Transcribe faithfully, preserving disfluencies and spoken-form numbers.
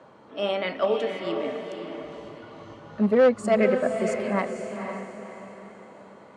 and an older female. I'm very excited about this cat.